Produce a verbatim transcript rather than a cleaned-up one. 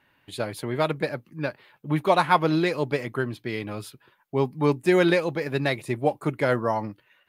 So, so we've had a bit of, no, we've got to have a little bit of Grimsby in us. We'll we'll do a little bit of the negative. What could go wrong?